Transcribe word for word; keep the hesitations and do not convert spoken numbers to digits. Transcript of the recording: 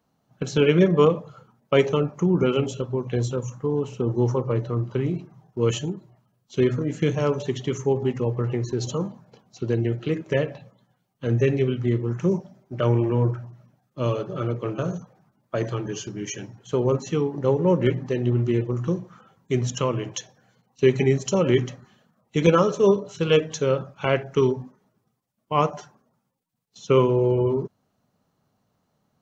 So remember, Python two doesn't support TensorFlow, so go for Python three version. So if, if you have sixty-four bit operating system, so then you click that, and then you will be able to download uh, the Anaconda Python distribution. So once you download it, then you will be able to install it. So you can install it. You can also select uh, add to path. So